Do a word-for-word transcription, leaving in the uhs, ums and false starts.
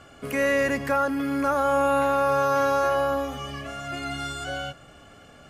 केर कन्ना